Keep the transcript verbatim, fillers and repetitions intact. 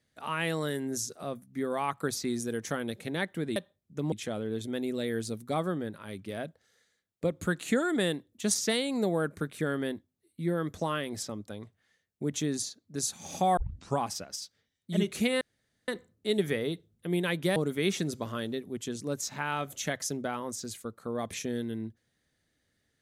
islands of bureaucracies that are trying to connect with each other. There's many layers of government, I get. But procurement, just saying the word procurement, you're implying something, which is this hard process. You and it can't innovate. I mean, I get motivations behind it, which is let's have checks and balances for corruption and